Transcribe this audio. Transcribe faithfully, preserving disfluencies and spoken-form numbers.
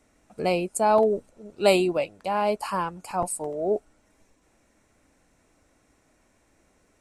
利州利榮街探舅父